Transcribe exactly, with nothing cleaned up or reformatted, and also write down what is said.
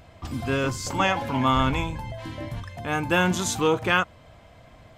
this lamp for money, and then just look at